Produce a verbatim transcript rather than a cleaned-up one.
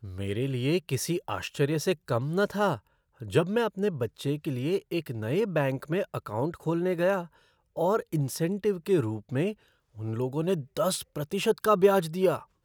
मेरे लिए किसी आश्चर्य से कम न था जब मैं अपने बच्चे के लिए एक नए बैंक में अकाउंट खोलने गया और इंसेंटिव के रूप में उन लोगों ने दस प्रतिशत का ब्याज दिया।